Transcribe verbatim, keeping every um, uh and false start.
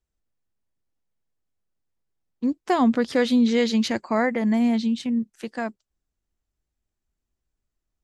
Então, porque hoje em dia a gente acorda, né? A gente fica